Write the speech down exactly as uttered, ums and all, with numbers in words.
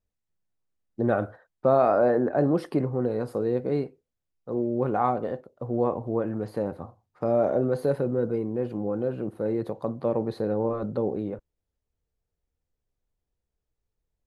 نعم. فالمشكل هنا يا صديقي، والعائق هو هو المسافة. فالمسافة ما بين نجم ونجم فهي تقدر بسنوات ضوئية.